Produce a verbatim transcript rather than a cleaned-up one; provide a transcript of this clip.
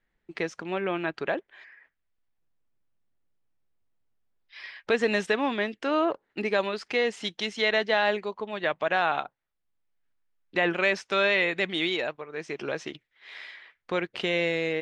que es como lo natural. Pues en este momento, digamos que sí quisiera ya algo como ya para ya el resto de, de mi vida, por decirlo así. Porque